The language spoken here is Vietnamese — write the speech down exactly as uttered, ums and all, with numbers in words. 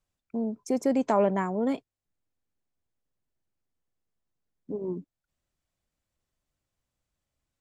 Ừ, chưa chưa đi tàu lần nào luôn đấy. Ừ.